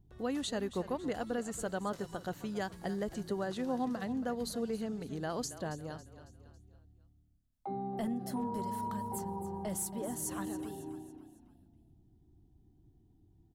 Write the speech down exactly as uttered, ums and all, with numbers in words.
ويشارككم بأبرز الصدمات الثقافية التي تواجههم عند وصولهم إلى أستراليا. أنتم برفقة إس بي إس عربي.